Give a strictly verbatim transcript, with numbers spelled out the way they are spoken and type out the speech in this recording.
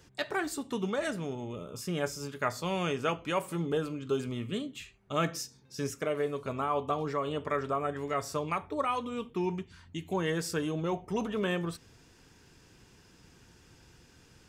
É pra isso tudo mesmo? Assim, essas indicações? É o pior filme mesmo de dois mil e vinte? Antes, se inscreve aí no canal, dá um joinha para ajudar na divulgação natural do YouTube e conheça aí o meu clube de membros.